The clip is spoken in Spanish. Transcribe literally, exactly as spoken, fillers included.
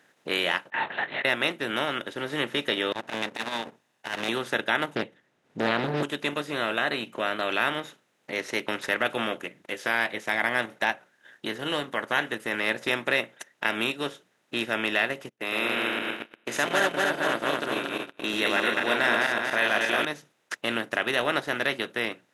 eh, a- a hablar diariamente, ¿no? Eso no significa, yo también tengo amigos cercanos que duramos mucho tiempo sin hablar y cuando hablamos eh, se conserva como que esa, esa gran amistad. Y eso es lo importante, tener siempre amigos y familiares que estén, que sean buenas, buenas con nosotros y, y llevar buenas relaciones en nuestra vida. Bueno, sí, Andrés, yo te,